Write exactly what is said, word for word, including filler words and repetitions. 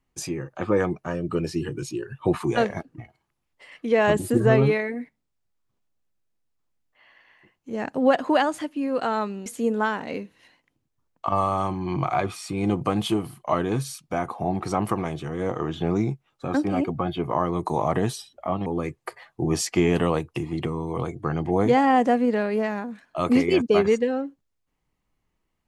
this year. I feel like I'm I am going to see her this year. Hopefully, I Okay. am. Yeah, Have you this is seen the her? year. Yeah. What, who else have you um seen live? Um, I've seen a bunch of artists back home because I'm from Nigeria originally. So I've seen like Okay. a bunch of our local artists. I don't know, like Wizkid or like Davido or like Burna Boy. Yeah, Davido, yeah. You Okay, see yes, I've Davido?